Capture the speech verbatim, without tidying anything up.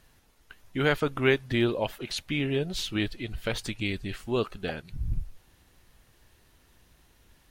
You have a great deal of experience with investigative work then.